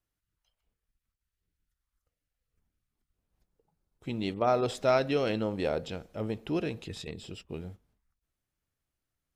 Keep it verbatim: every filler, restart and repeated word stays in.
Quindi va allo stadio e non viaggia. Avventure in che senso, scusa?